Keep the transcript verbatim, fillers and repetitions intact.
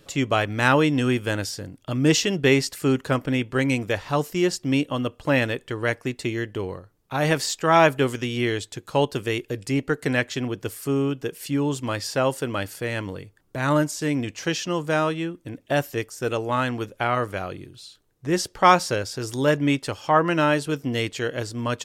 To you by Maui Nui Venison, a mission-based food company bringing the healthiest meat on the planet directly to your door. I have strived over the years to cultivate a deeper connection with the food that fuels myself and my family, balancing nutritional value and ethics that align with our values. This process has led me to harmonize with nature as much